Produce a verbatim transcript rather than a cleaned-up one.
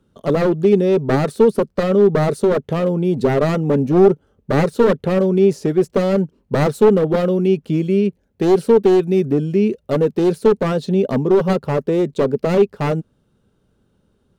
અલાઉદ્દીને બારસો સત્તાણું બારસો અઠ્ઠાણુંની જારાન મંજૂર, બારસો અઠ્ઠાણુંની સિવિસ્તાન, બારસો નવ્વાણુંની કીલી, તેરસો તેરની દિલ્હી અને તેરસો પાંચની અમરોહા ખાતે ચગતાઈ ખાન